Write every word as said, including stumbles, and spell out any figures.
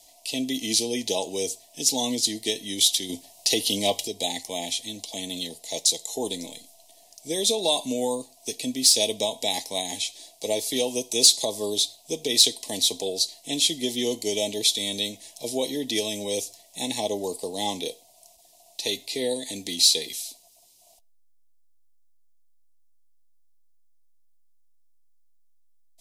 can be easily dealt with as long as you get used to taking up the backlash and planning your cuts accordingly. There's a lot more that can be said about backlash, but I feel that this covers the basic principles and should give you a good understanding of what you're dealing with and how to work around it. Take care and be safe.